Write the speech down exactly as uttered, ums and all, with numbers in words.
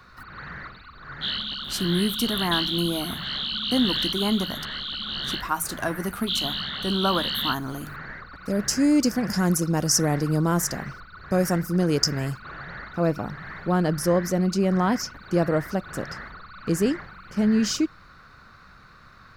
She moved it around in the air, then looked at the end of it. She passed it over the creature, then lowered it finally. There are two different kinds of matter surrounding your master, both unfamiliar to me. However, one absorbs energy and light, the other reflects it. Izzy, can you shoot?